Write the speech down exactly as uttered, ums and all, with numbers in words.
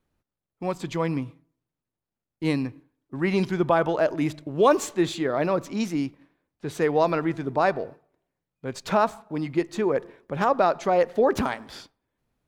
Who wants to join me in reading through the Bible at least once this year? I know it's easy to say, well, I'm going to read through the Bible. But it's tough when you get to it. But how about try it four times?